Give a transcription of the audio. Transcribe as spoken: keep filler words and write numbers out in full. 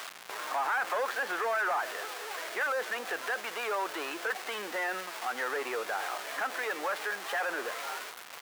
Well, hi, folks. This is Roy Rogers. You're listening to W D O D thirteen ten on your radio dial. Country and Western Chattanooga.